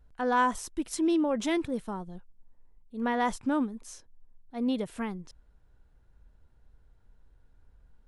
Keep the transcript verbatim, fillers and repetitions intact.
Alas, speak to me more gently, father. In my last moments, I need a friend.